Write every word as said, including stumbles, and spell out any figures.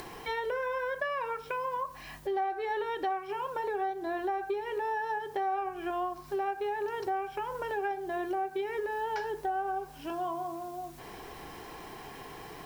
La vielle d'argent, ma lurène, la vielle d'argent, la vielle d'argent, ma lurène, la vielle d'argent.